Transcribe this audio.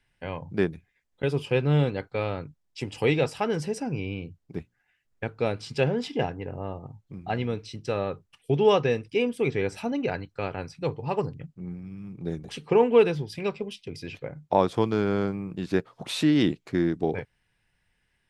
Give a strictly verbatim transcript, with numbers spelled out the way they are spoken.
네네. 그래서 저는 약간 지금 저희가 사는 세상이 네. 약간 진짜 현실이 아니라 음, 아니면 진짜 고도화된 게임 속에 저희가 사는 게 아닐까라는 생각도 하거든요. 음, 네네. 혹시 그런 거에 대해서 생각해 보신 적 있으실까요? 아, 저는 이제 혹시 그 뭐 네.